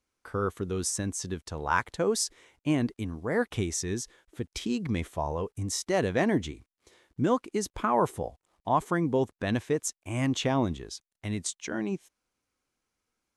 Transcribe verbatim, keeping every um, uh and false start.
occur for those sensitive to lactose, and in rare cases, fatigue may follow instead of energy. Milk is powerful, offering both benefits and challenges, and its journey